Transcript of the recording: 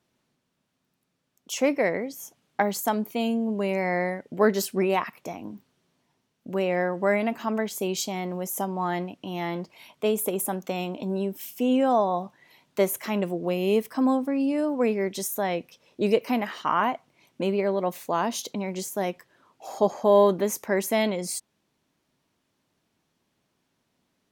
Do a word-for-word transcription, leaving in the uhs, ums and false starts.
triggers are something where we're just reacting, where we're in a conversation with someone and they say something and you feel this kind of wave come over you where you're just like, you get kind of hot, maybe you're a little flushed and you're just like, oh, this person is